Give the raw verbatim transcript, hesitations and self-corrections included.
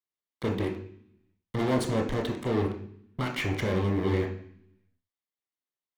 Dundee, and once more pelted forward, Matcham trailing in the rear.